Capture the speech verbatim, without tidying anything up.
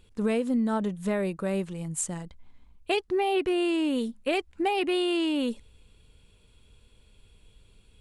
The raven nodded very gravely and said, "It may be! It may be!"